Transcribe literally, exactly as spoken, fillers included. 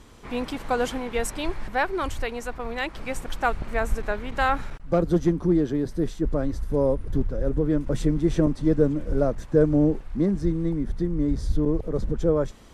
Pinki w kolorze niebieskim. Wewnątrz tej niezapominajki jest kształt gwiazdy Dawida. Bardzo dziękuję, że jesteście Państwo tutaj, albowiem osiemdziesiąt jeden lat temu, między innymi w tym miejscu, rozpoczęła się